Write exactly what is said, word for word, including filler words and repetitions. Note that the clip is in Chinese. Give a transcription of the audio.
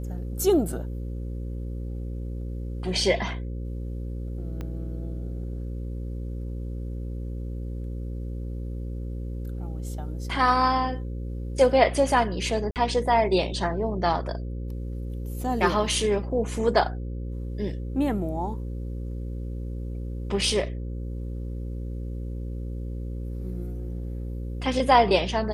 镜子？不是。嗯，让我想想。它就跟就像你说的，它是在脸上用到的，然后是护肤的。嗯，面膜？不是。嗯，它是在脸上的